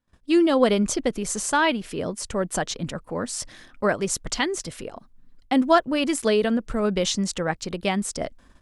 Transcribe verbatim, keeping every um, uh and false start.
You know what antipathy society feels toward such intercourse, or at least pretends to feel, and what weight is laid on the prohibitions directed against it.